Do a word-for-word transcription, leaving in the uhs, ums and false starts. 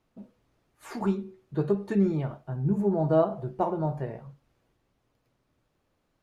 Fourie doit obtenir un nouveau mandat de parlementaire.